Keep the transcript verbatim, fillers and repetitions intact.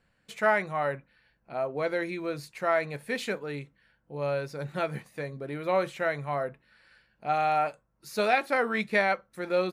trying hard. Uh, whether he was trying efficiently was another thing, but he was always trying hard. Uh, so that's our recap for those